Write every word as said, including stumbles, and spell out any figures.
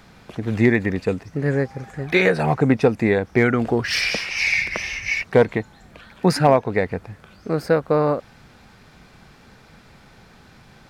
ये तो धीरे धीरे चलती है, धीरे चलती है। तेज हवा कभी चलती है पेड़ों को करके, उस हवा को क्या कहते हैं? उस हवा को